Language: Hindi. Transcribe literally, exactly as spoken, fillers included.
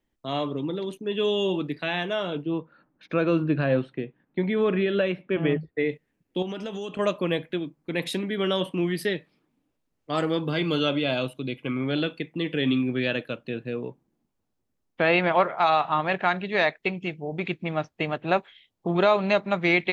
हाँ ब्रो, मतलब उसमें जो दिखाया है ना, जो स्ट्रगल्स दिखाए उसके, क्योंकि वो रियल लाइफ पे बेस्ड हम्म। थे, तो मतलब वो थोड़ा कनेक्टिव कनेक्शन भी बना उस मूवी से। और वो भाई मजा भी आया उसको देखने में, मतलब कितनी ट्रेनिंग वगैरह करते थे वो। सही में। और आ, आमिर खान की जो एक्टिंग थी वो भी कितनी मस्त थी, मतलब पूरा उनने अपना वेट